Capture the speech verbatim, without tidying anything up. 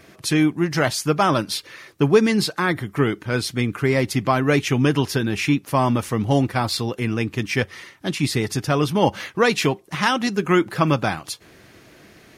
to redress the balance. The Women's Ag Group has been created by Rachel Middleton, a sheep farmer from Horncastle in Lincolnshire, and she's here to tell us more. Rachel, how did the group come about?